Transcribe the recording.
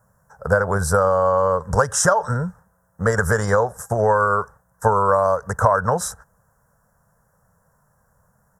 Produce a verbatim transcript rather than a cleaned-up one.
that it was uh, Blake Shelton made a video for for uh, the Cardinals.